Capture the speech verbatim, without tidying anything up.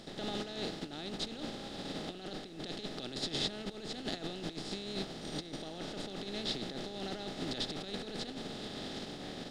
একটা মামলায় নাইন ছিল, ওনারা তিনটাকেই কনস্টিটিউশনাল বলেছেন এবং ডিসি যে পাওয়ারটা ফোরটিনে সেটাকেও ওনারা জাস্টিফাই করেছেন।